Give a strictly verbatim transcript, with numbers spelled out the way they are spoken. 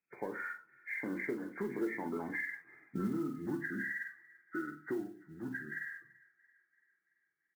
Proche, chanche de toute vraisemblance, me boutu, e to boutu.